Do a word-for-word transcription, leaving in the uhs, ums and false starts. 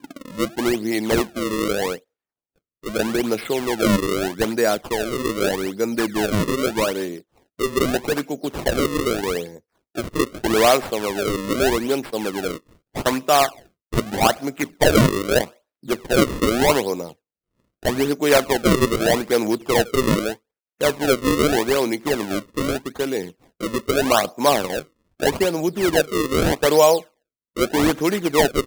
जितनी भी नई पीढ़ी है तो गंदे नशों में जा रहे, गंदे आचरणों में जा रहे, गंदे व्यवहारों में जा रहे, तो ब्रह्मचर्य को कुछ समझ नहीं रहे हैं, उसको खिलवाड़ समझ रहे, मनोरंजन समझ रहे। क्षमता अध्यात्म की फल है जो फल भगवान होना। अब जैसे कोई आपको भगवान की अनुभूति कराते हैं, क्या पूरा जीवन हो गया उनकी अनुभूति में तो चले, जितने महात्मा है ऐसी अनुभूति हो जाती है, करवाओ तो ये थोड़ी कि